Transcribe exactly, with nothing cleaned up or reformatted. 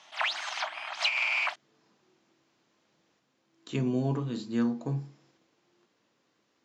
тимур сделку